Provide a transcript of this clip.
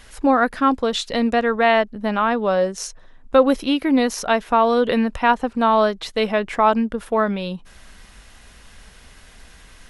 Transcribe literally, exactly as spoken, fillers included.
more accomplished and better read than I was, but with eagerness I followed in the path of knowledge they had trodden before me.